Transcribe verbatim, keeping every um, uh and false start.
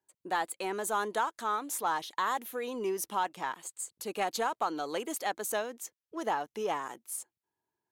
That's amazon.com slash ad-free news podcasts to catch up on the latest episodes without the ads.